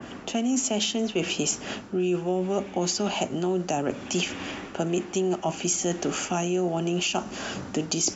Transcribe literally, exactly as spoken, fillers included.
Training sessions with his revolver also had no directive permitting officers to fire warning shots to disperse